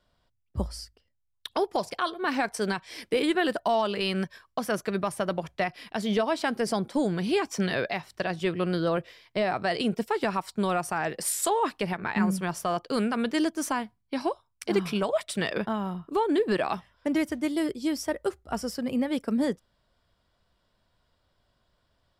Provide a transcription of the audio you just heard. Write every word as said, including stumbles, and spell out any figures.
Påsk. Och påsk, alla de här högtiderna, det är ju väldigt all in och sen ska vi bara sätta bort det. Alltså jag har känt en sån tomhet nu efter att jul och nyår är över. Inte för att jag har haft några så här saker hemma mm. än som jag har städat undan, men det är lite så här, jaha, är det ah. klart nu? Ah. Vad nu då? Men du vet att det ljusar upp, alltså så innan vi kom hit